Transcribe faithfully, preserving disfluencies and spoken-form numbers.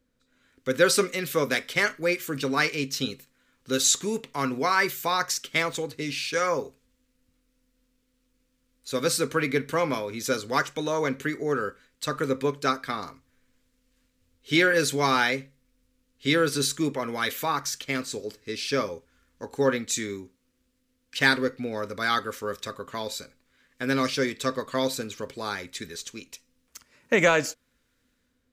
But there's some info that can't wait for July eighteenth. The scoop on why Fox canceled his show. So this is a pretty good promo. He says, watch below and pre-order Tucker the Book dot com. Here is why, here is the scoop on why Fox canceled his show, according to Chadwick Moore, the biographer of Tucker Carlson. And then I'll show you Tucker Carlson's reply to this tweet. Hey guys.